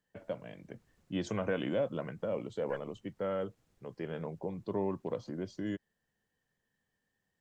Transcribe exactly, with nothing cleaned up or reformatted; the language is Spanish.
Exactamente. Y es una realidad lamentable. O sea, van al hospital, no tienen un control, por así decir.